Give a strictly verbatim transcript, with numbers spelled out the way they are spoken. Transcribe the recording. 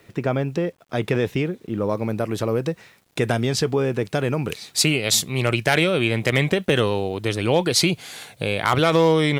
Prácticamente hay que decir, y lo va a comentar Luis Alobete, que también se puede detectar en hombres. Sí, es minoritario, evidentemente, pero desde luego que sí. Eh, ha hablado, y